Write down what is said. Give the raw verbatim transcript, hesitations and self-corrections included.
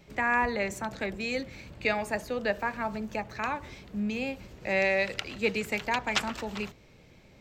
centre-ville, qu'on s'assure de faire en vingt-quatre heures, mais euh, il y a des secteurs, par exemple, pour les